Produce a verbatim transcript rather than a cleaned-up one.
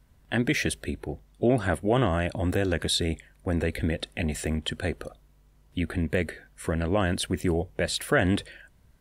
Ambitious people all have one eye on their legacy when they commit anything to paper. You can beg for an alliance with your best friend,